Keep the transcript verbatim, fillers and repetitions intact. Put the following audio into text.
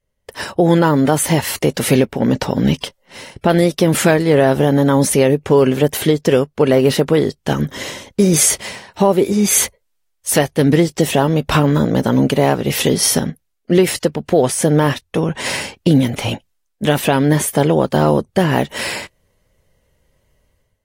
Och hon andas häftigt och fyller på med tonic. Paniken sköljer över henne när hon ser hur pulvret flyter upp och lägger sig på ytan. Is, har vi is? Svetten bryter fram i pannan medan hon gräver i frysen. Lyfter på påsen med ärtor. Ingenting. Drar fram nästa låda och där...